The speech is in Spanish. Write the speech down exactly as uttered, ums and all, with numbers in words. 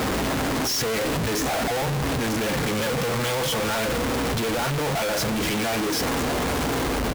se destacó desde el primer torneo zonal, llegando a las semifinales.